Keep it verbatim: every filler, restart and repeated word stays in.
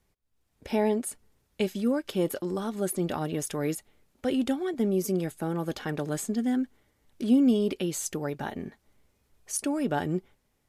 Parents, if your kids love listening to audio stories, but you don't want them using your phone all the time to listen to them, you need a story button. Story button